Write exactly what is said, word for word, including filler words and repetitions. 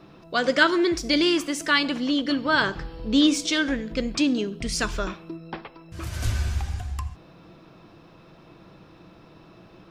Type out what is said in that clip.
While the government delays this kind of legal work, these children continue to suffer.